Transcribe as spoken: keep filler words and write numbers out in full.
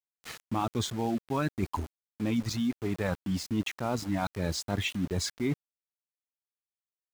Má to svou poetiku. Nejdřív jde písnička z nějaké starší desky,